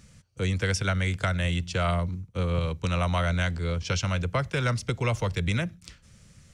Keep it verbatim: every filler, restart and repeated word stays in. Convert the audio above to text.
interesele americane aici, până la Marea Neagră și așa mai departe. Le-am speculat foarte bine.